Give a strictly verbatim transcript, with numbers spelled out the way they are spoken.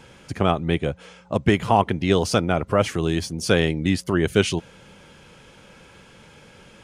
to come out and make a, a big honking deal, sending out a press release and saying these three officials